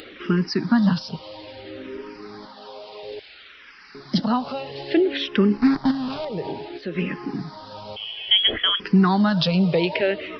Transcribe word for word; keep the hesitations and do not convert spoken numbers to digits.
zu überlassen. Ich brauche fünf Stunden, um normal zu werden. Norma Jane Baker